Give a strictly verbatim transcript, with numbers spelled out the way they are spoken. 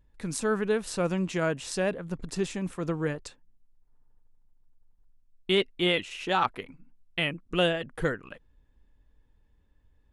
Conservative Southern judge said of the petition for the writ, "It is shocking and blood-curdling."